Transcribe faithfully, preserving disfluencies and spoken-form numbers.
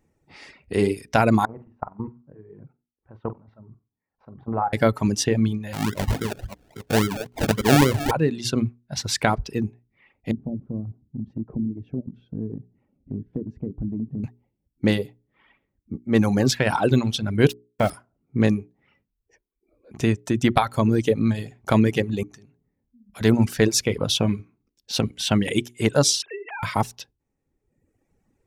øh, der er der mange af de samme øh, personer, som, som, som liker og kommenterer mine øh, upload. Øh, på den måde har det ligesom altså, skabt en, en form for en kommunikationsfællesskab øh, på LinkedIn med, med nogle mennesker, jeg aldrig nogensinde har mødt før, men det, det, de er bare kommet igennem, øh, kommet igennem LinkedIn. Og det er jo nogle fællesskaber, som, som, som jeg ikke ellers har haft